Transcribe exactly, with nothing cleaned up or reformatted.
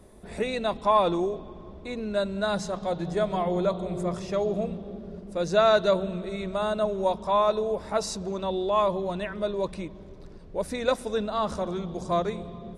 حين قالوا إن الناس قد جمعوا لكم فاخشوهم فزادهم إيمانا وقالوا حسبنا الله ونعم الوكيل. وفي لفظ آخر للبخاري